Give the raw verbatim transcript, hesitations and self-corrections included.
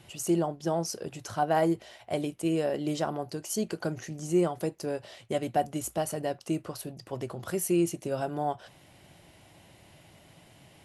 Tu sais, l'ambiance, heu, du travail, elle était, heu, légèrement toxique. Comme tu le disais, en fait, heu, il y avait pas d'espace adapté pour se pour décompresser. C'était vraiment